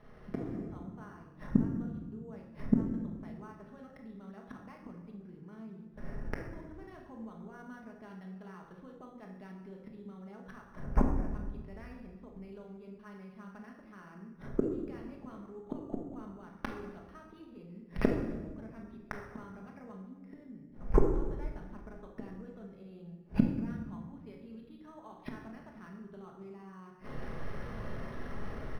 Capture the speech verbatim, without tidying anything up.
สองฝ่ายบ้างก็เห็นด้วยบางก็สงสัยว่าจะช่วยลดคดีเมาแล้วขับได้ผลจริงหรือไม่กระทรวงคมนาคมหวังว่ามาตรการดังกล่าวจะช่วยป้องกันการเกิดคดีเมาแล้วขับผู้กระทำผิดจะได้เห็นศพในโรงเย็นภายในชาปนสถานมีการให้ความรู้ควบคู่ความหวาดกลัวกับภาพที่เห็นผู้กระทำผิดเกิดความระมัดระวังยิ่งขึ้นเขาจะได้สัมผัสประสบการณ์ด้วยตนเองเห็นร่างของผู้เสียชีวิตที่เข้าออกชาปนสถานอยู่ตลอดเวลา